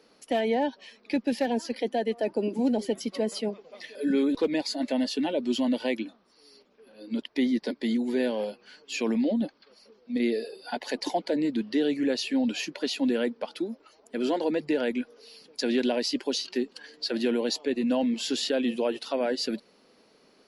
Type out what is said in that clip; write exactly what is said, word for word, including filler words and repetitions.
extérieur. Que peut faire un secrétaire d'État comme vous dans cette situation ? Le commerce international a besoin de règles. Notre pays est un pays ouvert sur le monde, mais après trente années de dérégulation, de suppression des règles partout, il y a besoin de remettre des règles. Ça veut dire de la réciprocité, ça veut dire le respect des normes sociales et du droit du travail, ça veut